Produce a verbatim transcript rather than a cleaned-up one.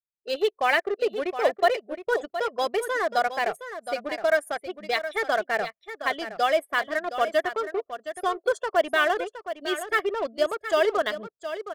ଏହି କଳାକୃତି ଗୁଡ଼ିକ ଉପରେ ଉପଯୁକ୍ତ ଗବେଷଣା ଦରକାର, ସେଗୁଡ଼ିକର ସଠିକ୍ ବ୍ୟାଖ୍ୟା ଦରକାର। ଖାଲି ଦଳେ ସାଧାରଣ ପର୍ଯ୍ୟଟକଙ୍କୁ ସନ୍ତୁଷ୍ଟ କରିବା ଆଳରେ ନିଷ୍ଠାହୀନ ଉଦ୍ୟମ ଚଳିବ ନାହିଁ।